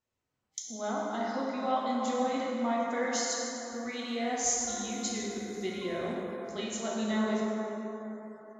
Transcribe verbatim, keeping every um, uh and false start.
Well, I hope you all enjoyed my first three D S YouTube video. Please let me know if